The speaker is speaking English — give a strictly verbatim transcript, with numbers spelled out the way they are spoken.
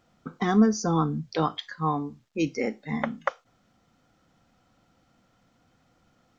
Amazon dot com, he deadpanned.